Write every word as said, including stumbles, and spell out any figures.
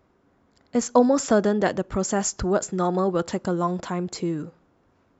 it's almost certain that the process towards normal will take a long time too